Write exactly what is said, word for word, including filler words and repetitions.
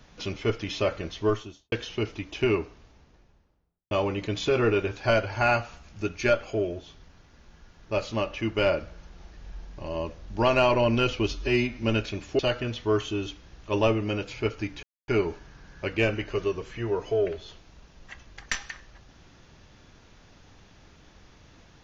and fifty seconds versus six fifty-two. Now when you consider that it had half the jet holes, that's not too bad. Uh, run out on this was eight minutes and four seconds versus eleven minutes fifty-two, again because of the fewer holes.